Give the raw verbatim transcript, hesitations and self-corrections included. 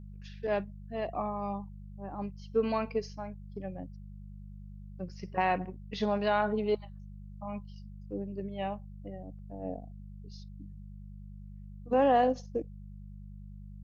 Je fais à peu près un, ouais, un petit peu moins que cinq kilomètres. Donc c'est pas beaucoup. J'aimerais bien arriver à cinq sur une demi-heure et après, euh, plus. Voilà, c'est